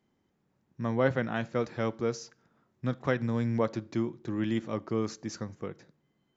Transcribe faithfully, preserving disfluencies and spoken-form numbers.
My wife and I felt helpless not quite knowing what to do to relieve our girl's discomfort